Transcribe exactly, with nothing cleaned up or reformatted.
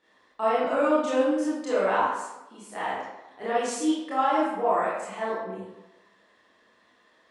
"I am Earl Jones of Duras," he said, "and I seek Guy of Warwick to help me."